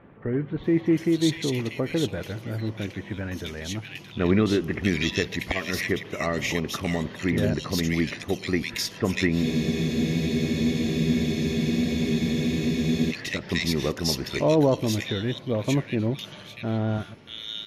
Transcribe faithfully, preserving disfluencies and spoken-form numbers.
Improve the C C T V show, the quicker the better. I don't think there should be any delay in it. Now, we know that the community safety partnerships are going to come on stream yeah. in the coming weeks. Hopefully something... That's something you're welcome, obviously. Oh, welcome, surely. Welcome, you know. Uh,